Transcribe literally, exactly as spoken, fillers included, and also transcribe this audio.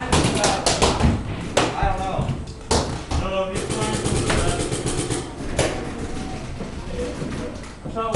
I don't know. I don't know if he's trying to do that. So